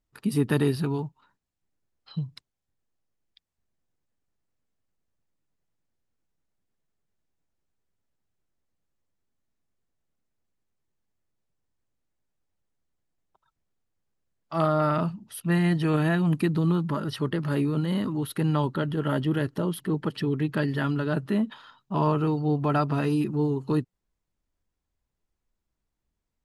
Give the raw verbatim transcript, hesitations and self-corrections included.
किसी तरह से वो। आ, उसमें जो है उनके दोनों भा- छोटे भाइयों ने वो उसके नौकर जो राजू रहता है उसके ऊपर चोरी का इल्जाम लगाते हैं। और वो बड़ा भाई वो कोई